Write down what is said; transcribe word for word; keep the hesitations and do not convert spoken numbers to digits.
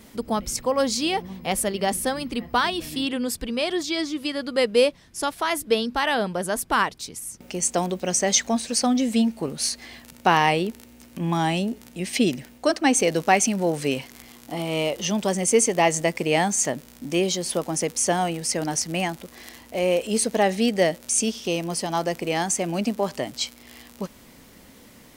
Com a psicologia, essa ligação entre pai e filho nos primeiros dias de vida do bebê só faz bem para ambas as partes. A questão do processo de construção de vínculos, pai, mãe e filho. Quanto mais cedo o pai se envolver é, junto às necessidades da criança, desde a sua concepção e o seu nascimento, é, isso para a vida psíquica e emocional da criança é muito importante.